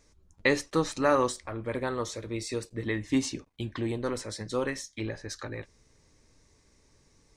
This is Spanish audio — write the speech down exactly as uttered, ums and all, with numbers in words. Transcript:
Estos lados albergan los servicios del edificio, incluyendo los ascensores y las escaleras.